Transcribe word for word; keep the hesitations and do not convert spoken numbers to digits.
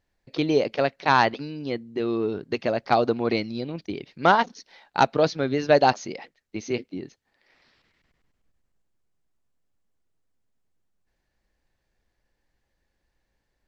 Aquele, aquela carinha do, daquela cauda moreninha não teve. Mas a próxima vez vai dar certo, tenho certeza.